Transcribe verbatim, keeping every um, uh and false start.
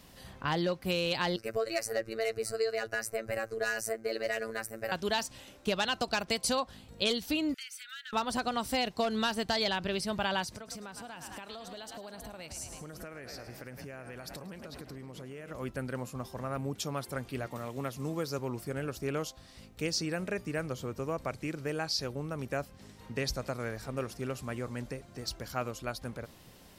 a lo que al que podría ser el primer episodio de altas temperaturas del verano, unas temperaturas que van a tocar techo el fin de semana. Vamos a conocer con más detalle la previsión para las próximas horas. Carlos Velasco, buenas tardes. Buenas tardes. A diferencia de las tormentas que tuvimos ayer, hoy tendremos una jornada mucho más tranquila, con algunas nubes de evolución en los cielos que se irán retirando, sobre todo a partir de la segunda mitad de esta tarde, dejando los cielos mayormente despejados. Las temperaturas